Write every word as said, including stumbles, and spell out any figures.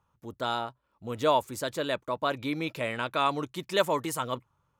पुता, म्हज्या ऑफिसाच्या लॅपटॉपार गेमी खेळनाका म्हूण कितले फावटीं सांगप